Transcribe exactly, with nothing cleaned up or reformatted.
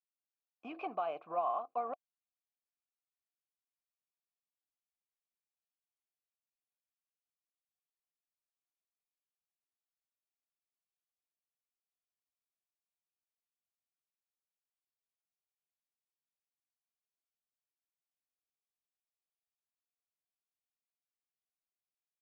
You can buy it raw or